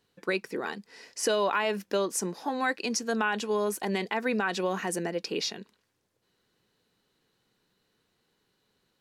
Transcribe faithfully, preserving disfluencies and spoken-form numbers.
breakthrough on. So I've built some homework into the modules, and then every module has a meditation.